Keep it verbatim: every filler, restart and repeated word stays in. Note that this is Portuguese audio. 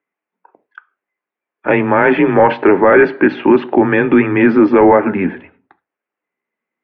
A imagem mostra várias pessoas comendo em mesas ao ar livre.